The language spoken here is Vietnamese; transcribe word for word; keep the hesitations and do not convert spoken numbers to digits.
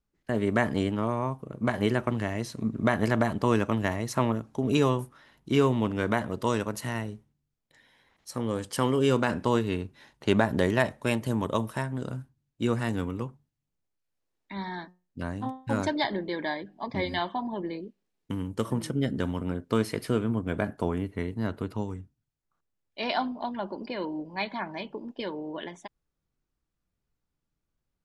Tại vì bạn ấy nó bạn ấy là con gái, bạn ấy là bạn tôi là con gái, xong rồi cũng yêu yêu một người bạn của tôi là con trai. Xong rồi trong lúc yêu bạn tôi thì thì bạn đấy lại quen thêm một ông khác nữa, yêu hai người một lúc. À, Đấy. ông không Ờ, chấp nhận được điều đấy, ông thấy ừ, nó không hợp lý. ừ, tôi không chấp Ừm. nhận được một người tôi sẽ chơi với một người bạn tối như thế nên là tôi thôi. Ê, ông ông là cũng kiểu ngay thẳng ấy, cũng kiểu gọi là